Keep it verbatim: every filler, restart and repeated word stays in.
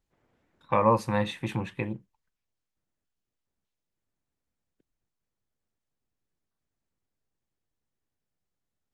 خلاص ماشي، مفيش مشكلة.